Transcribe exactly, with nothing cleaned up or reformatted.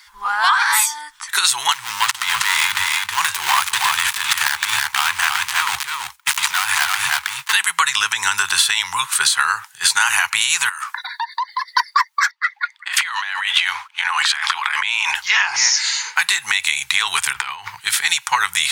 What? Because the one who must be a babe wanted to watch it, and if he's happy, I'm happy too. If he's not happy, happy, then everybody living under the same roof as her is not happy either. If you're married, you you know exactly what I mean. Yes. I did make a deal with her, though. If any part of the